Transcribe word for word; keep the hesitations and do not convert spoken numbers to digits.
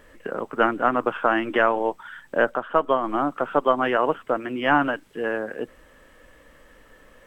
وقدان أنا بخاين جاو قخضانا قخضانا يارختا من يانت